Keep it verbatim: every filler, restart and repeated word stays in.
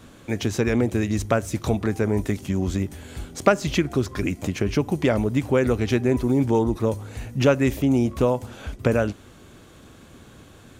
necessariamente degli spazi completamente chiusi, spazi circoscritti, cioè ci occupiamo di quello che c'è dentro un involucro già definito per al-